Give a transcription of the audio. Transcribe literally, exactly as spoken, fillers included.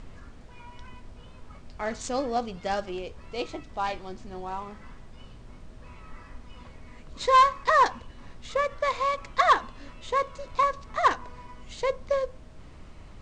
are so lovey-dovey. They should fight once in a while. Shut up! Shut the heck up! Shut the F up! Shut the...